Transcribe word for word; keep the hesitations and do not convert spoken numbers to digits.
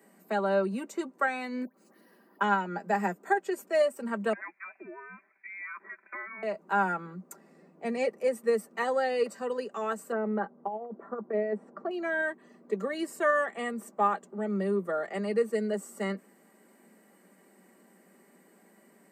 fellow YouTube friends um, that have purchased this and have done it. Um, and it is this L A Totally Awesome all-purpose cleaner, degreaser, and spot remover. And it is in the scent